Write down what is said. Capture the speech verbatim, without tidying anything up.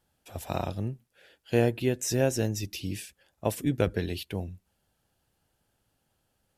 Verfahren reagiert sehr sensitiv auf Überbelichtung.